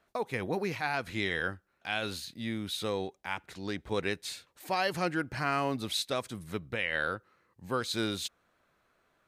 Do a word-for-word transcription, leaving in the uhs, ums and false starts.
Okay, what we have here, as you so aptly put it, five hundred pounds of stuffed bear versus